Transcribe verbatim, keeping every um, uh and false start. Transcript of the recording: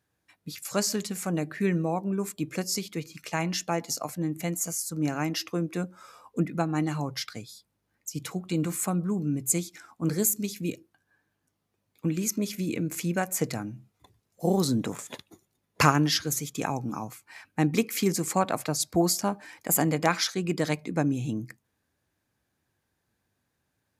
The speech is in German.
Mich fröstelte von der kühlen Morgenluft, die plötzlich durch den kleinen Spalt des offenen Fensters zu mir reinströmte und über meine Haut strich. Sie trug den Duft von Blumen mit sich und riss mich wie und ließ mich wie im Fieber zittern. Rosenduft. Panisch riss ich die Augen auf. Mein Blick fiel sofort auf das Poster, das an der Dachschräge direkt über mir hing.